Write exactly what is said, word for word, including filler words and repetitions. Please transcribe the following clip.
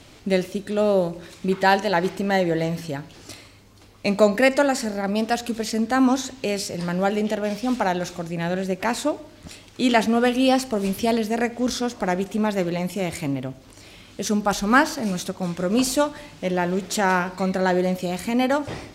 del ciclo vital de la víctima de violencia. En concreto, las herramientas que hoy presentamos es el manual de intervención para los coordinadores de caso y las nueve guías provinciales de recursos para víctimas de violencia de género. Es un paso más en nuestro compromiso en la lucha contra la violencia de género,